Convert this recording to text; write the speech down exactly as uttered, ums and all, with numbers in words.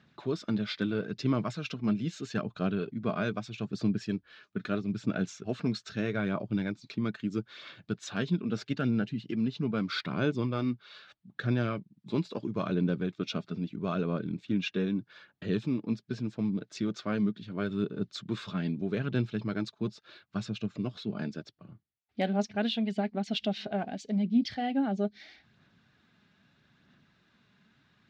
Kurs an der Stelle. Äh, Thema Wasserstoff, man liest es ja auch gerade überall. Wasserstoff ist so ein bisschen wird gerade so ein bisschen als Hoffnungsträger ja auch in der ganzen Klimakrise bezeichnet. Und das geht dann natürlich eben nicht nur beim Stahl, sondern kann ja sonst auch überall in der Weltwirtschaft, also nicht überall, aber in vielen Stellen helfen, uns ein bisschen vom C O zwei möglicherweise, äh, zu befreien. Wo wäre denn vielleicht mal ganz kurz Wasserstoff noch so einsetzbar? Ja, du hast gerade schon gesagt, Wasserstoff äh, als Energieträger. Also